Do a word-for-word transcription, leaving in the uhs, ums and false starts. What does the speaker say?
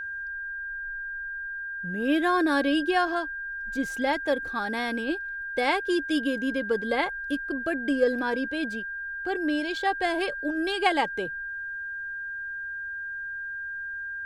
में र्हाना रेही गेआ हा जिसलै तरखानै ने तैऽ कीती गेदी दे बदलै इक बड्डी अलमारी भेजी पर मेरे शा पैहे उन्ने गै लैते।